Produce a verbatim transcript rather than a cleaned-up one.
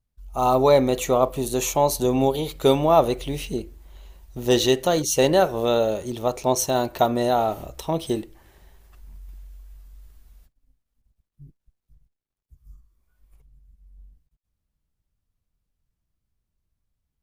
Ah ouais, mais tu auras plus de chances de mourir que moi avec Luffy. Vegeta, il s'énerve, euh, il va te lancer un Kameha tranquille.